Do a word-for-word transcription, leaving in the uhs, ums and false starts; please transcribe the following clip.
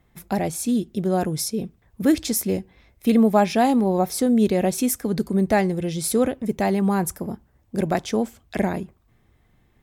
о России и Белоруссии. В их числе фильм уважаемого во всем мире российского документального режиссера Виталия Манского «Горбачев. Рай».